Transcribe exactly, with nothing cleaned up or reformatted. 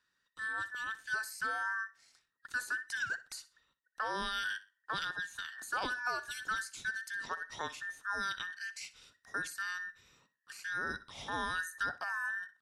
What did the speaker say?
Yes, sir. Yes, I did. Uh, well, everything. So I have you guys try to do horticulture for each person here has their own